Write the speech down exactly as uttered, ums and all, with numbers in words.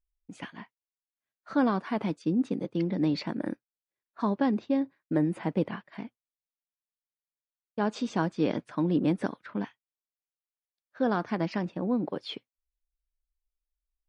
下来。贺老太太紧紧地盯着那扇门，好半天门才被打开。姚七小姐从里面走出来，贺老太太上前问过去：